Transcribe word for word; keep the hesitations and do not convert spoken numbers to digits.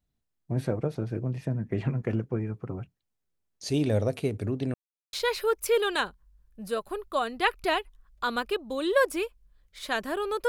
Muy sabroso, según dicen, que yo nunca lo he podido probar. Sí, la verdad es que Perú tiene... বিশ্বাস হচ্ছিল না যখন conductor আমাকে বলল যে সাধারণত